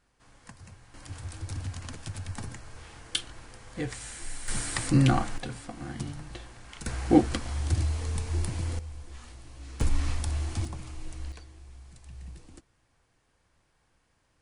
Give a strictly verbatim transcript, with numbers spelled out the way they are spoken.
If not defined, whoop.